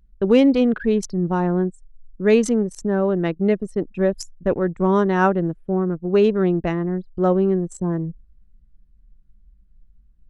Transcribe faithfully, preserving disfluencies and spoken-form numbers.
The wind increased in violence, raising the snow in magnificent drifts that were drawn out in the form of wavering banners blowing in the sun.